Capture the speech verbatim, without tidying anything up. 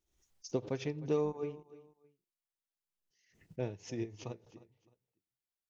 Sto facendo... i- Eh sì, infatti.